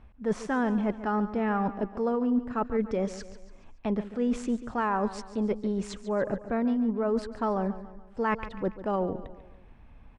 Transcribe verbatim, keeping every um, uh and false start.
The sun had gone down a glowing copper disk, and the fleecy clouds in the east were a burning rose color flecked with gold.